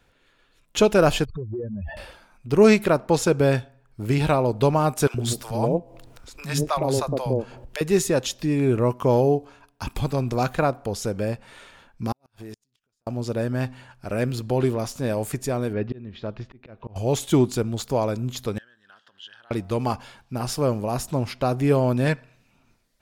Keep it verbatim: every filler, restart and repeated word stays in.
Čo teda všetko vieme? Druhýkrát po sebe vyhralo domáce mužstvo. Nestalo sa to päťdesiatštyri rokov a potom dvakrát po sebe. Samozrejme, Rams boli vlastne oficiálne vedení v štatistike ako hosťujúce mužstvo, ale nič to nemení na tom, že hrali doma na svojom vlastnom štadióne.